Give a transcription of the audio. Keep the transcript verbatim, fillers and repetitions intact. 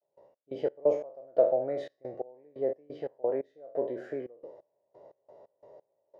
Είχε πρόσφατα μετακομίσει στην πόλη γιατί είχε χωρίσει από τη φίλο του.